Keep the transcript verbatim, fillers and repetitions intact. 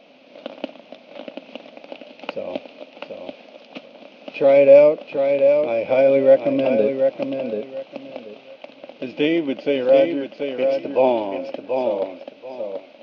So, so try it out. Try it out. I highly recommend I highly it. Recommend it. Recommend it. As Dave would say, Roger, would say, Roger, it's the bomb. It's the bomb. So,